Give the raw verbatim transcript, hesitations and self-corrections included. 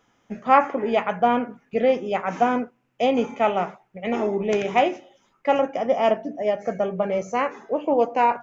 purple iyo cadaan gray iyo cadaan any color macnaha uu leeyahay colorka adi aragtid ayaad ka dalbanaysaa wuxuu wataa